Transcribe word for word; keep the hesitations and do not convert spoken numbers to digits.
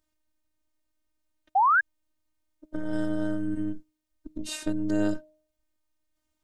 Ähm, ich finde...